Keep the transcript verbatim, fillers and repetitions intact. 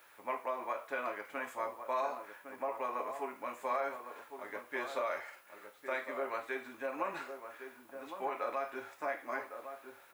If I multiply that by ten, I get twenty-five bar. If I multiply that by forty point five, I get P S I. Thank you very much, ladies and gentlemen. At this point, I'd like to thank my